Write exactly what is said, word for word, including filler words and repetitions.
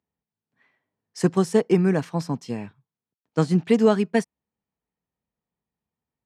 Ce procès émeut la France entière. Dans une plaidoirie passionnée,